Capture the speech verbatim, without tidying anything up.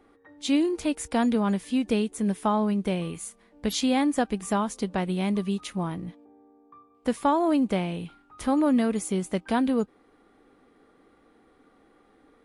June takes Gundu on a few dates in the following days, but she ends up exhausted by the end of each one. The following day, Tomo notices that Gundu